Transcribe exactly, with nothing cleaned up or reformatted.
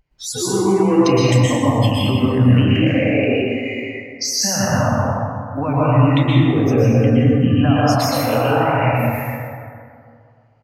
So you're dating about to me. So, what will you do with the last life?